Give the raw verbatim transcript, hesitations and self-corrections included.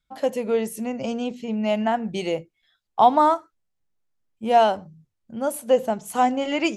kategorisinin en iyi filmlerinden biri. Ama ya nasıl desem sahneleri